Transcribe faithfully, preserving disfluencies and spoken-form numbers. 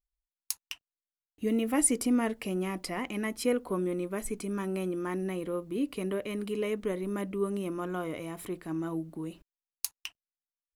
Yunivasiti mar Kenyatta en achiel kuom yunivasiti mang'eny man Nairobi kendo en gi librari maduong'ie moloyo e Afrika ma Ugwe.